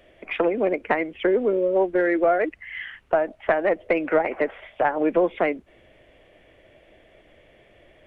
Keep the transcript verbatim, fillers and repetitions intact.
Actually, when it came through, we were all very worried. But uh, that's been great. That's uh, we've also